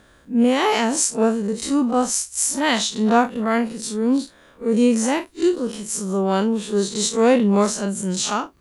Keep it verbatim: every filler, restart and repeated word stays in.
May I ask whether the two busts smashed in Doctor Barnecott's rooms were the exact duplicates of the one which was destroyed in Morse Hudson's shop?